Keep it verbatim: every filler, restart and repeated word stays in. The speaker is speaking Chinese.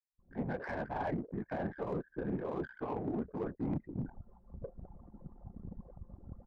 并且开发以及贩售是由售物所进行的。